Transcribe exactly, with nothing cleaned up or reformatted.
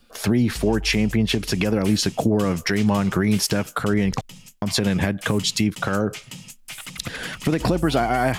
three, four championships together, at least a core of Draymond Green, Steph Curry, and Thompson, and head coach Steve Kerr. For the Clippers, I,